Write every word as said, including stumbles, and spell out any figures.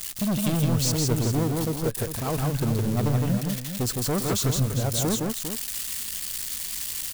Didn't Gilmore say that the world hoped that Cloudhampton would another hand? His clerk or something of that sort?